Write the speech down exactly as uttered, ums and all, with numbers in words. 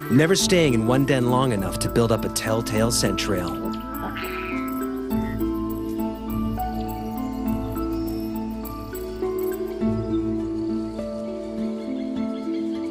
never staying in one den long enough to build up a telltale scent trail.